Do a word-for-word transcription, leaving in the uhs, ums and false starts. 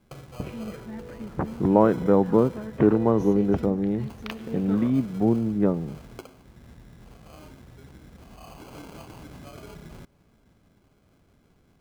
Lloyd Belbert, Perumal Govindasamy, and Lee Boon Yang.